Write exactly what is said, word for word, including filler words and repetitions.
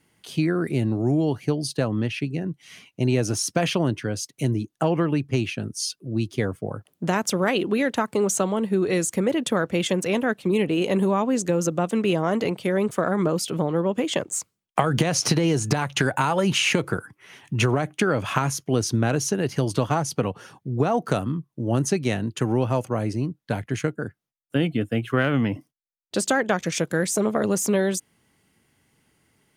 here in rural Hillsdale, Michigan, and he has a special interest in the elderly patients we care for. That's right. We are talking with someone who is committed to our patients and our community and who always goes above and beyond in caring for our most vulnerable patients. Our guest today is Doctor Ali Shukr, Director of Hospitalist Medicine at Hillsdale Hospital. Welcome once again to Rural Health Rising, Doctor Shukr. Thank you. Thank you for having me. To start, Doctor Shukr, some of our listeners